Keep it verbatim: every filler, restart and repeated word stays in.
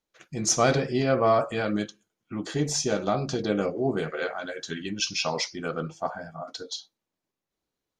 In zweiter Ehe war er mit Lucrezia Lante della Rovere, einer italienischen Schauspielerin, verheiratet.